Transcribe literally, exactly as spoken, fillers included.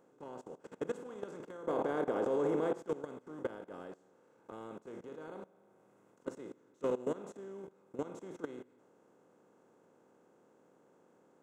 possible. At this point, he doesn't care about bad guys, although he might still run through bad guys um, to get at him. Let's see. So one, two, one, two, three.